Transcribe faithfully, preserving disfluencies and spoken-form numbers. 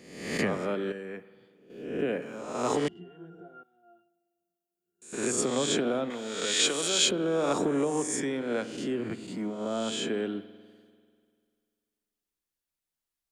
אבל אנחנו מכירים את הרצונות שלנו בהקשר הזה שאנחנו לא רוצים להכיר בקיומה של